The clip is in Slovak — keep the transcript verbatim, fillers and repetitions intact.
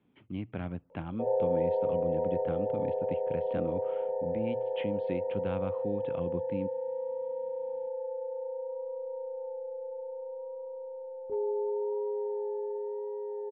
Nie je práve tam to miesto, alebo nebude tam to miesto tých kresťanov byť čímsi, čo dáva chuť, alebo tým,